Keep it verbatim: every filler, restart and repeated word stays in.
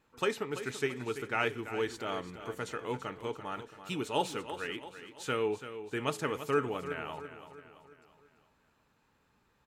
Replacement Mister Satan was the guy who voiced um, Professor Oak on Pokemon. He was also great, so they must have a third one now.